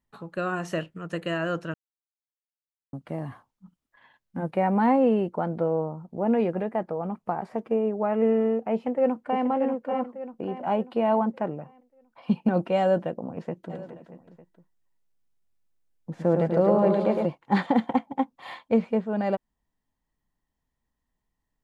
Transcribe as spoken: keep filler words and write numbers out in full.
¿qué vas a hacer? No te queda de otra. No queda, no queda más y cuando, bueno, yo creo que a todos nos pasa que igual hay gente que nos cae mal en el trabajo y hay que aguantarla. Y no queda de otra, como dices tú. Sobre todo el jefe. El jefe es una de las